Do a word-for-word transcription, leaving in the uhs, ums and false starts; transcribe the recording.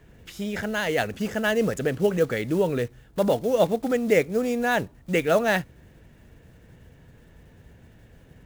พี่ข้างหน้าอย่างพี่ข้างหน้านี่เหมือนจะเป็นพวกเดียวกับไอ้ด้วงเลยมาบอกกูอ๋อเพราะกูเป็นเด็กนู่นนี่นั่นเด็กแล้วไง